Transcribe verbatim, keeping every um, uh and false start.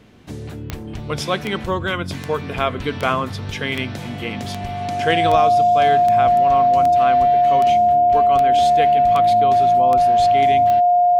When selecting a program, it's important to have a good balance of training and games. Training allows the player to have one-on-one time with the coach, work on their stick and puck skills as well as their skating.